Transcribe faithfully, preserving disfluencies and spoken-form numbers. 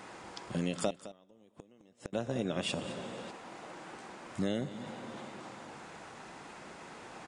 يعني قال بعضهم يكونون من ثلاثة إلى عشر.